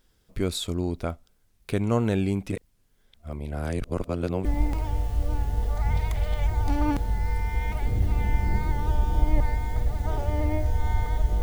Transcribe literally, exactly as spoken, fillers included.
più assoluta, che non nell'intimo Aminai Orvalle non